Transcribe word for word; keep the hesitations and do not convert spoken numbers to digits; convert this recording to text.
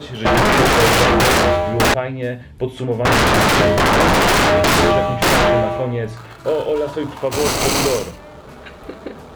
Jeżeli było fajnie, podsumowanie jakąś na koniec. O, Ola sobie trwa pomidor.